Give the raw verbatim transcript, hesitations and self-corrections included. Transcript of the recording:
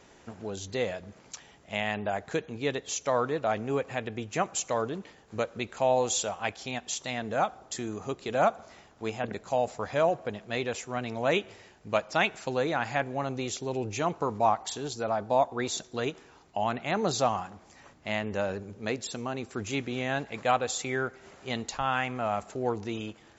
was dead. And I couldn't get it started. I knew it had to be jump-started, but because uh, I can't stand up to hook it up, we had to call for help, and it made us running late. But thankfully, I had one of these little jumper boxes that I bought recently on Amazon and uh, made some money for G B N. It got us here in time uh, for the